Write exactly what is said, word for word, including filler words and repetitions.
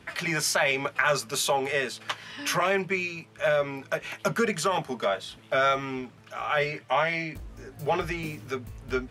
exactly the same as the song is. Try and be um, a, a good example, guys. Um, I, I, one of the, the the